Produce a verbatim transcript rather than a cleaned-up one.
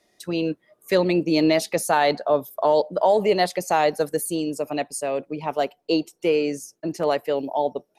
between filming the Agnieszka side of all all the Agnieszka sides of the scenes of an episode. We have like eight days until I film all the